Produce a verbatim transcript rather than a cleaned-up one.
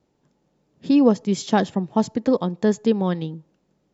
he was discharged from hospital on Thursday morning